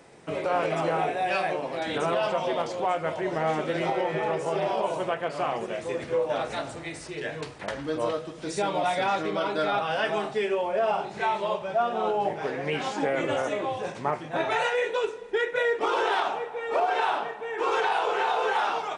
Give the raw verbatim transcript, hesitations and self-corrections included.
della nostra prima squadra prima dell'incontro con il Corso da Casaure. Ci siamo ragazzi, manca dai continuo, il mister Marco.